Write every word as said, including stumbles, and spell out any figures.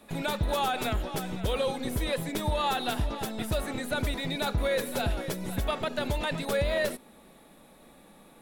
kuna kwana olo unisiye sini wala isozi nizambili ninakweza sipapata monga ndiwe Yesu